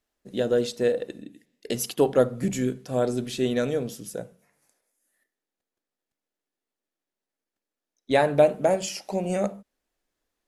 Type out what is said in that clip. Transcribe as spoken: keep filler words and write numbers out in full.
Ya da işte eski toprak gücü tarzı bir şeye inanıyor musun sen? Yani ben ben şu konuya